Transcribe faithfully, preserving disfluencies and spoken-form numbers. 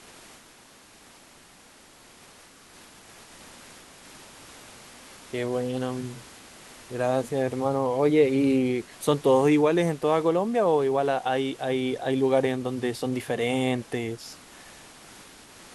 Qué bueno. Gracias, hermano. Oye, ¿y son todos iguales en toda Colombia o igual a- hay, hay, hay lugares en donde son diferentes?